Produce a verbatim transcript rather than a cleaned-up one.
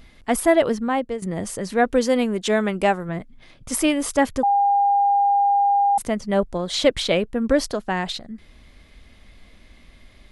I said it was my business, as representing the German government, to see the stuff to Constantinople shipshape in Bristol fashion.